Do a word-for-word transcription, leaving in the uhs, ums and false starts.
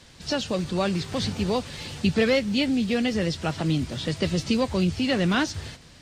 su habitual dispositivo y prevé diez millones de desplazamientos. Este festivo coincide además